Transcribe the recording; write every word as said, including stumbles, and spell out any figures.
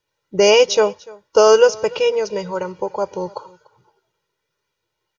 De hecho, todos los pequeños mejoran poco a poco.